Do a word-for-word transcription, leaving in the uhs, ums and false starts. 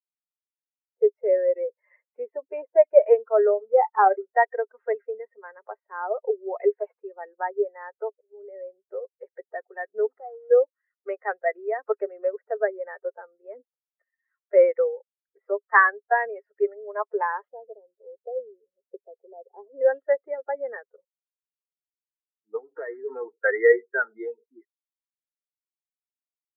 Qué chévere. Sí supiste que en Colombia, ahorita creo que fue el fin de semana pasado, hubo el Festival Vallenato, un evento espectacular. Nunca he ido, me encantaría, porque a mí me gusta el vallenato también, pero eso cantan y eso tienen una plaza grandota y espectacular. ¿Has ido al Festival Vallenato? Nunca he ido, me gustaría ir también. Y